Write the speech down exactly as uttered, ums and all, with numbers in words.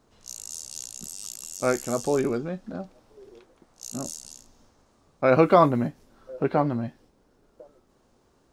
Alright, can I pull you with me now? No. Alright, hook on to me. Hook on to me.